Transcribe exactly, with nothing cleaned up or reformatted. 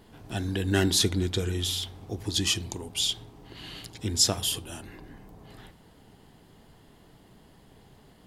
and the non-signatories opposition groups in South Sudan.